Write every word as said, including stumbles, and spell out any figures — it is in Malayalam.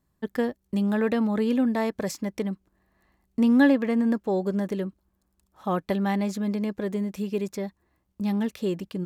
ക്ക് നിങ്ങളുടെ മുറിയിലുണ്ടായ പ്രശ്നത്തിനും നിങ്ങൾ ഇവിടെ നിന്ന് പോകുന്നതിലും ഹോട്ടൽ മാനേജ്മെൻറിനെ പ്രതിനിധീകരിച്ച് ഞങ്ങൾ ഖേദിക്കുന്നു.